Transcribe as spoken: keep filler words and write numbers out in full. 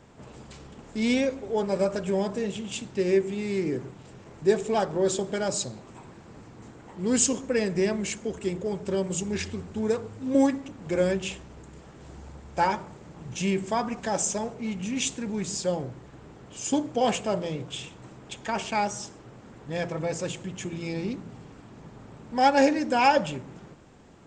E na data de ontem a gente teve, deflagrou essa operação. Nos surpreendemos porque encontramos uma estrutura muito grande, tá? De fabricação e distribuição, supostamente, de cachaça, né? Através dessas pitulinhas aí. Mas, na realidade,